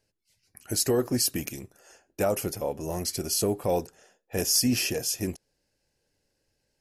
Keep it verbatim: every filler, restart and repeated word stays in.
Historically speaking, Dautphetal belongs to the so-called Hessisches Hinterland.